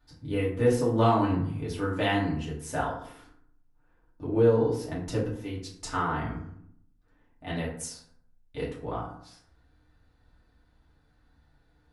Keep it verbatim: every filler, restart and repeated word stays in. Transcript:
Yea, this alone is revenge itself, the will's antipathy to time, and its it was.